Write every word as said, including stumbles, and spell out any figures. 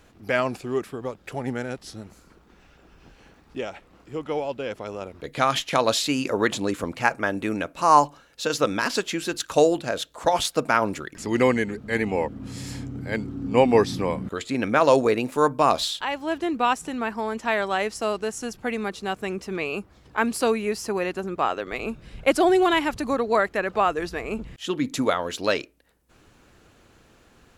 bound through it for about twenty minutes. And yeah, he'll go all day if I let him. Bikash Chalasi, originally from Kathmandu, Nepal, says the Massachusetts cold has crossed the boundary. So we don't need it anymore. And no more snow. Christina Mello waiting for a bus. I've lived in Boston my whole entire life, so this is pretty much nothing to me. I'm so used to it, it doesn't bother me. It's only when I have to go to work that it bothers me. She'll be two hours late.